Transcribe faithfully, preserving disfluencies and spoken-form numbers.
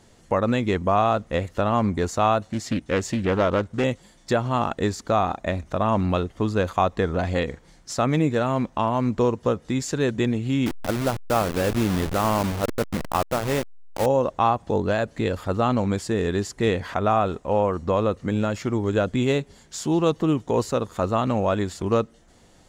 पढ़ने के बाद एहतराम के साथ किसी ऐसी जगह रख दें जहां इसका एहतराम मलफूज़ खातिर रहे। सामिनी किराम, आम तौर पर तीसरे दिन ही अल्लाह का गैबी निज़ाम हरकत में आता है और आपको गैब के ख़जानों में से रिज़्क़े हलाल और दौलत मिलना शुरू हो जाती है। सूरतुल कौसर ख़जानों वाली सूरत